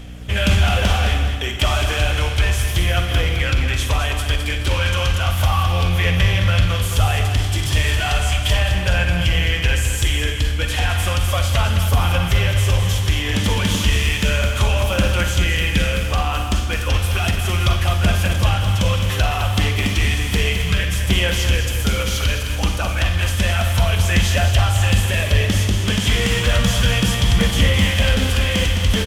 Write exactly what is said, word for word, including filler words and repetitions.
Allein, egal wer du bist, wir bringen dich weit. Mit Geduld und Erfahrung, wir nehmen uns Zeit. Die Trainer, sie kennen jedes Ziel. Mit Herz und Verstand fahren wir zum Spiel. Durch jede Kurve, durch jede Bahn. Mit uns bleibst du locker, bleibst entspannt und klar. Wir gehen den Weg mit dir Schritt für Schritt. Und am Ende ist der Erfolg sicher, das ist der Hit. Mit jedem Schritt, mit jedem Dreh.